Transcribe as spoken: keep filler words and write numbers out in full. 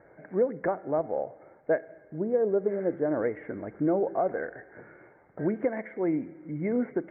real gut level that we are living in a generation like no other. We can actually use the